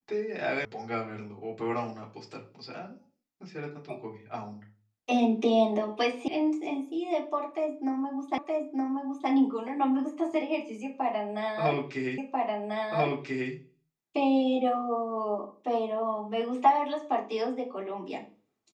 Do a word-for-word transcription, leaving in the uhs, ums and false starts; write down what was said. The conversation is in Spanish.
te haga ponga a verlo, o peor aún, a apostar. O sea, no si era tanto hobby, aún. Entiendo, pues sí, en en sí deportes no me gusta no me gusta ninguno, no me gusta hacer ejercicio para nada, Okey, para nada, okey. pero pero me gusta ver los partidos de Colombia.